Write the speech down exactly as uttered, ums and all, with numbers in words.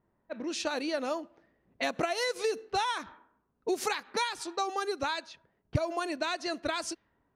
é bruxaria, não. É para evitar o fracasso da humanidade, que a humanidade entrasse